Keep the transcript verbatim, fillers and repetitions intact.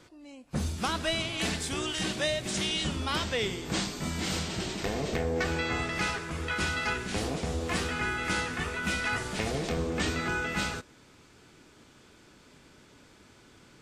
My baby, true little baby, she's my baby.